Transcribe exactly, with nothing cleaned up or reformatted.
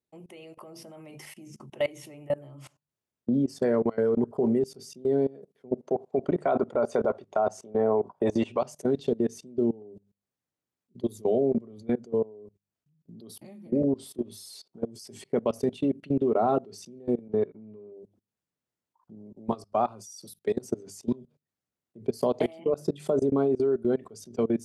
Não tenho condicionamento físico para isso ainda não. Isso, é, uma, no começo, assim, é um pouco complicado para se adaptar, assim, né? Exige bastante ali, assim, do, dos ombros, né? Do, dos uhum. pulsos, né? Você fica bastante pendurado, assim, né? No, em umas barras suspensas, assim. O pessoal até é. que gosta de fazer mais orgânico, assim, talvez